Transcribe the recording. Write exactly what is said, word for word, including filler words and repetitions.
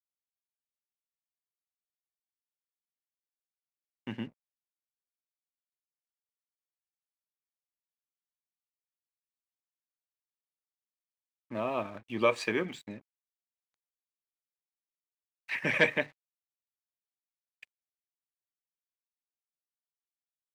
Hı hı. A! Yulaf seviyor musun ya?